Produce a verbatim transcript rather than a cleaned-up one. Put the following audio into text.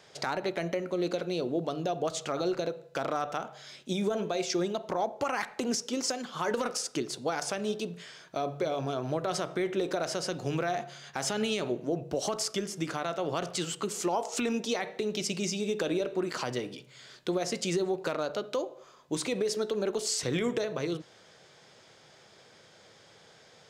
Star के content को लेकर नहीं है, वो बंदा बहुत स्ट्रगल कर कर रहा था even by showing a proper acting skills and hard work skills. वो ऐसा नहीं कि आ, मोटा सा पेट लेकर ऐसा सा घूम रहा है, ऐसा नहीं है। वो वो बहुत स्किल्स दिखा रहा था, वो हर चीज़, उसकी फ्लॉप फिल्म की एक्टिंग किसी किसी की करियर पूरी खा जाएगी, तो वैसे चीज़ें वो कर रहा था। तो उसके बेस में तो मेरे को सैल्यूट है भाई।